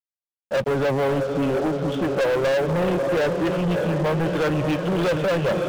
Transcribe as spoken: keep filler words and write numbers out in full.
Après avoir été repoussé par l'armée, qui a fini qui m'en neutralisé tous les assaillants.